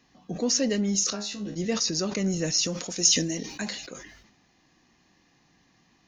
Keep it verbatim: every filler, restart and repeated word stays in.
au conseil d'administration de diverses organisations professionnelles agricoles.